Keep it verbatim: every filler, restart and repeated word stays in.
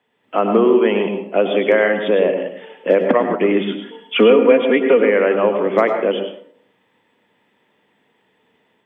and moving as regards uh, uh, properties throughout West Wicklow here. I know for a fact that